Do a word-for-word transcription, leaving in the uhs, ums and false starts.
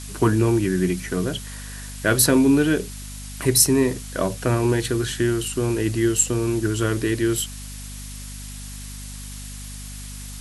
polinom gibi birikiyorlar. Ya abi sen bunları hepsini alttan almaya çalışıyorsun, ediyorsun, göz ardı ediyorsun.